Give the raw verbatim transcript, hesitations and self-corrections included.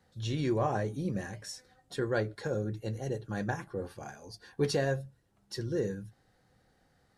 G U I Emacs to write code and edit my macro files, which have to live